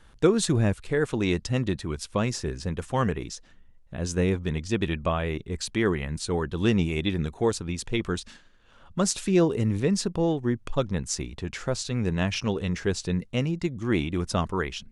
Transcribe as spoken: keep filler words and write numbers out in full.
those who have carefully attended to its vices and deformities, as they have been exhibited by experience or delineated in the course of these papers, must feel invincible repugnancy to trusting the national interest in any degree to its operation.